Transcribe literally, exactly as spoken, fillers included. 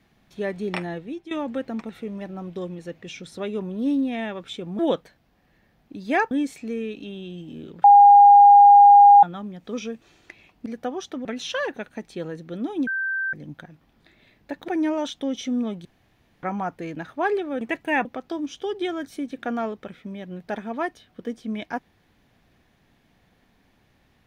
Я отдельное видео об этом парфюмерном доме запишу, свое мнение вообще. Вот, я мысли и она у меня тоже для того, чтобы большая, как хотелось бы, но и не маленькая. Так поняла, что очень многие ароматы нахваливают. И такая потом, что делать все эти каналы парфюмерные? Торговать вот этими от